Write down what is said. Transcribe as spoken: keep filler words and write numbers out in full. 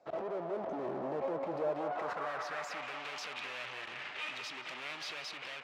पूरे मुल्क में वोटों की जारियत के खिलाफ सियासी दंगल सज गया है, जिसमें तमाम सियासी